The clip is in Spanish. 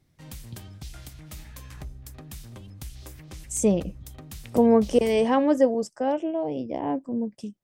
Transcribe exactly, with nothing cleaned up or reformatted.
Sí, como que dejamos de buscarlo y ya, como que